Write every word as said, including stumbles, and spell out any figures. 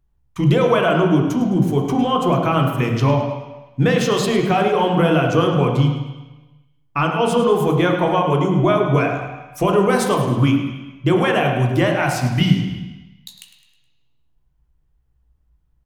Today weather no go too good for too much waka and flenjo. Make sure say you carry umbrella join body. And also don't forget cover body well well for the rest of the week. The weather go get as e be.